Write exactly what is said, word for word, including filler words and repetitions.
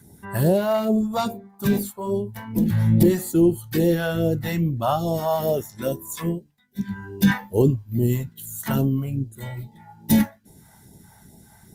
erwartungsfroh besuchte er den Basler Zoo und mit Flamingo